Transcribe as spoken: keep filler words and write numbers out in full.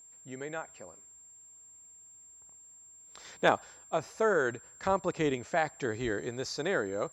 you may not kill him. Now, a third complicating factor here in this scenario